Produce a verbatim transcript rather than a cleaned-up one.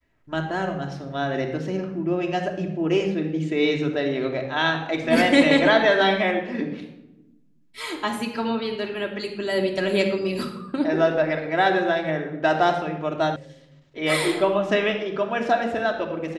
Mataron a su madre, entonces él juró venganza y por eso él dice eso, te digo que, ah, excelente, gracias Ángel. Así como viendo alguna película de mitología conmigo. Exacto, gra- gracias Ángel, datazo importante. Y, y cómo se ve, y cómo él sabe ese dato, porque se